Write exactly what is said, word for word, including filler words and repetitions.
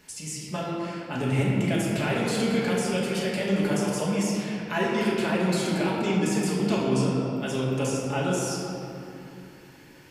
Die sieht man an den Händen, die ganzen Kleidungsstücke kannst du natürlich erkennen. Du kannst auch Zombies all ihre Kleidungsstücke abnehmen, bis hin zur Unterhose. Also das ist alles